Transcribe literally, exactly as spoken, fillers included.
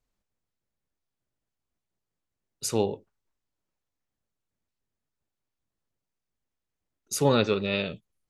そう、そうなんですよね。